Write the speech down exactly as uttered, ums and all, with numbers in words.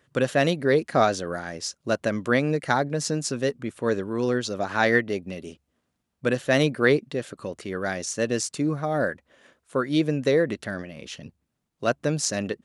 But if any great cause arise, let them bring the cognizance of it before the rulers of a higher dignity. But if any great difficulty arise that is too hard for even their determination, let them send it